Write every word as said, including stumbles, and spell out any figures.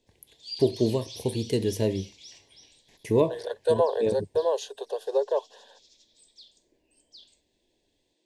pour pouvoir profiter de sa vie. Tu vois? Donc, Exactement, euh, exactement, je suis tout à fait d'accord.